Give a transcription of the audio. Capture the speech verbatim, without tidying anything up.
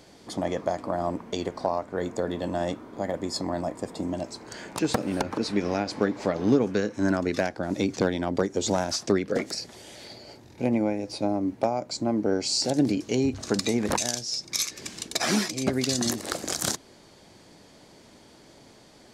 So when I get back around eight o'clock or eight thirty tonight, I got to be somewhere in like fifteen minutes. Just so you know, this will be the last break for a little bit, and then I'll be back around eight thirty, and I'll break those last three breaks. But anyway, it's um, box number seventy-eight for David S. Here we go, man.